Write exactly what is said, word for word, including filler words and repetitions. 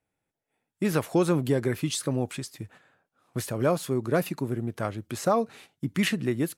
и завхозом в географическом обществе. Выставлял свою графику в Эрмитаже, писал и пишет для детских